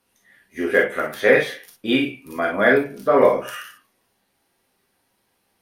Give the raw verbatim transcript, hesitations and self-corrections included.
Josep Francesc i Manuel d'Alòs.